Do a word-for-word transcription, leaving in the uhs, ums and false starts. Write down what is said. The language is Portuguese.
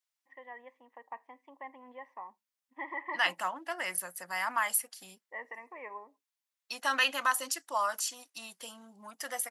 que eu já li, assim, foi quatrocentos e cinquenta em um dia só. Não, então, beleza. Você vai amar isso aqui. É tranquilo. E também tem bastante plot e tem muito dessa